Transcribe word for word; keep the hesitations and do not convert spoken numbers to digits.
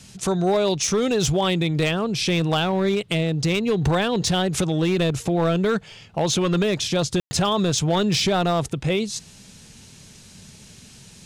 From Royal Troon is winding down. Shane Lowry and Daniel Brown tied for the lead at four under. Also in the mix, Justin Thomas, one shot off the pace.